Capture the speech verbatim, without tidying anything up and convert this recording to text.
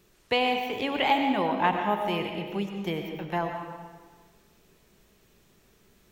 Beth yw'r enw ar rhoddir i bwydydd fel